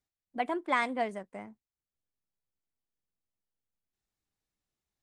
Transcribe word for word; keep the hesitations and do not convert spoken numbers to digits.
But हम plan कर सकते हैं।